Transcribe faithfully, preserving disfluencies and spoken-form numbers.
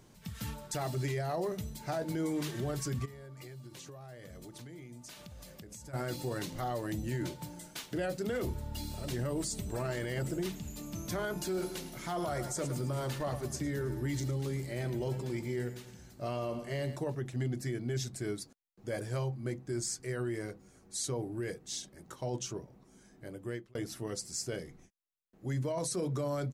Top of the hour, high noon once again in the triad, which means it's time for Empowering You. Good afternoon. I'm your host, Brian Anthony. Time to highlight some of the nonprofits here regionally and locally here um, and corporate community initiatives that help make this area so rich and cultural and a great place for us to stay. We've also gone